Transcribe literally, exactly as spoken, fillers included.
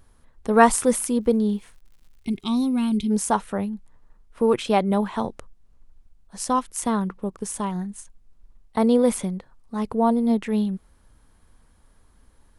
the restless sea beneath, and all around him suffering, for which he had no help. A soft sound broke the silence, and he listened like one in a dream.